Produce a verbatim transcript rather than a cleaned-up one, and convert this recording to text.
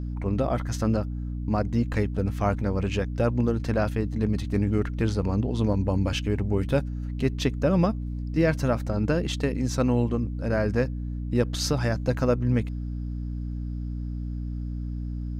durumda arkasından da maddi kayıpların farkına varacaklar. Bunların telafi edilemediklerini gördükleri zaman da o zaman bambaşka bir boyuta geçecekler ama diğer taraftan da işte insanoğlunun herhalde yapısı hayatta kalabilmek.